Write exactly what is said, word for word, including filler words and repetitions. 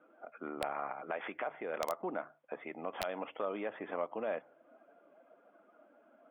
la, la eficacia de la vacuna. Es decir, no sabemos todavía si esa vacuna es